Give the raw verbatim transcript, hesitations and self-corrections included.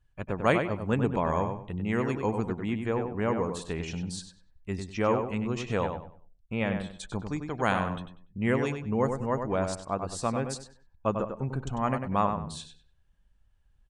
At the right of Lindaborough and nearly over the Reedville Railroad stations is Joe English Hill, and, to complete the round, nearly north-northwest are the summits of the Unkatonic Mountains.